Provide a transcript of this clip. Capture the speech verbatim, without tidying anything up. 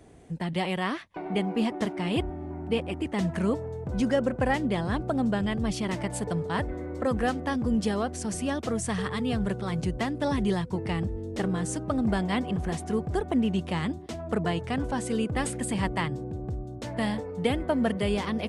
Pemerintah daerah dan pihak terkait, The Titan Group juga berperan dalam pengembangan masyarakat setempat. Program tanggung jawab sosial perusahaan yang berkelanjutan telah dilakukan, termasuk pengembangan infrastruktur pendidikan, perbaikan fasilitas kesehatan, dan pemberdayaan ekonomi.